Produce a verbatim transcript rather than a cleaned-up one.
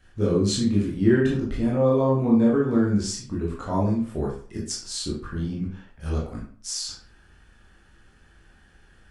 Those who give ear to the piano alone will never learn the secret of calling forth its supreme eloquence.